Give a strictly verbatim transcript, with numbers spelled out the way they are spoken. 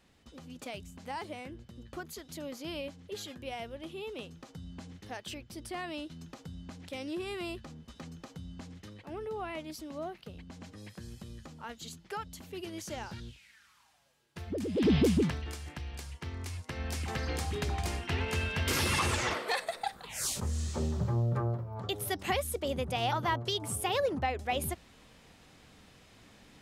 If he takes that hand and puts it to his ear, he should be able to hear me. Patrick to Tammy. Can you hear me? I wonder why it isn't working. I've just got to figure this out. It's supposed to be the day of our big sailing boat race.